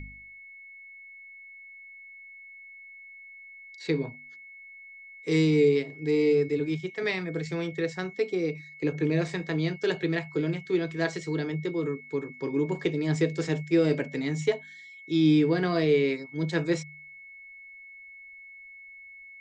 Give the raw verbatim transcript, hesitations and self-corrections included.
Sí, po. Eh, de, de lo que dijiste me, me pareció muy interesante que, que los primeros asentamientos, las primeras colonias tuvieron que darse seguramente por, por, por grupos que tenían cierto sentido de pertenencia y bueno, eh, muchas veces